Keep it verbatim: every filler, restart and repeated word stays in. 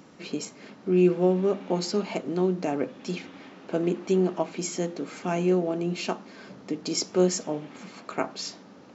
His revolver also had no directive permitting officers to fire warning shots to disperse of crowds.